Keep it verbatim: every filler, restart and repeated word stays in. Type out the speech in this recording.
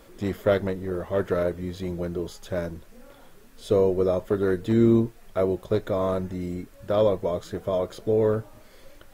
defragment your hard drive using Windows ten. So without further ado, I will click on the dialog box in File Explorer,